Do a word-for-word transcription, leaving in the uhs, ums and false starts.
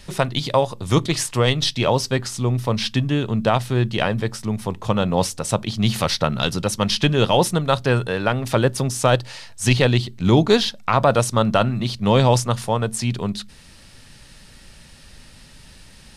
Fand ich auch wirklich strange, die Auswechslung von Stindl und dafür die Einwechslung von Conor Noss. Das habe ich nicht verstanden. Also, dass man Stindl rausnimmt nach der äh, langen Verletzungszeit, sicherlich logisch, aber dass man dann nicht Neuhaus nach vorne zieht und